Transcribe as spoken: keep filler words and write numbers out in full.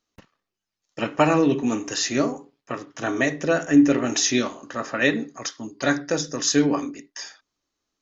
Prepara la documentació per trametre a intervenció, referent als contractes del seu àmbit.